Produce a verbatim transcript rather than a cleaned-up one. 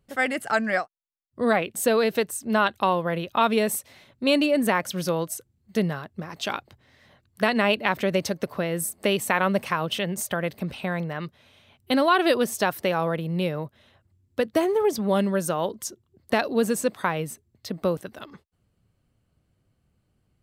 Fred, it's unreal. Right. So if it's not already obvious, Mandy and Zach's results did not match up. That night after they took the quiz, they sat on the couch and started comparing them. And a lot of it was stuff they already knew. But then there was one result that was a surprise to both of them.